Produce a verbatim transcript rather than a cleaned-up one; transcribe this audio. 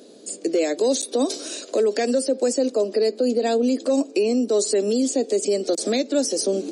de agosto, colocándose pues el concreto hidráulico en doce mil setecientos metros. Es un